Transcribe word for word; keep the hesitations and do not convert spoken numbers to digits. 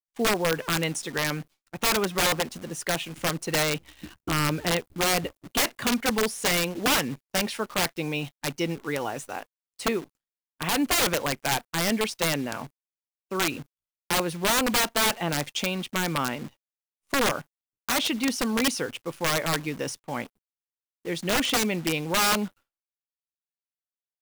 forward on Instagram. I thought it was relevant to the discussion from today, um, and it read, get comfortable saying, one, thanks for correcting me. I didn't realize that. Two, I hadn't thought of it like that. I understand now. Three, I was wrong about that, and I've changed my mind. Four, I should do some research before I argue this point. There's no shame in being wrong